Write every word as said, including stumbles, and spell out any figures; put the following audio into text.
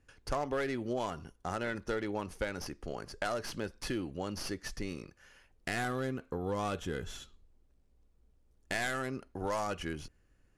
Tom Brady, one, one hundred thirty-one fantasy points. Alex Smith, two, one sixteen. Aaron Rodgers. Aaron Rodgers.